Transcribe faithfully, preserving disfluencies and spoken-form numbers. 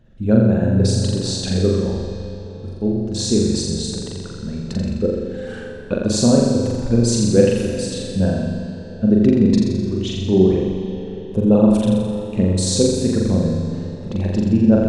The young man listened to this tale of woe with all the seriousness that he could maintain, but at the sight of the pursy red-faced man and the dignity with which he bore him, the laughter came so thick upon him that he had to lean up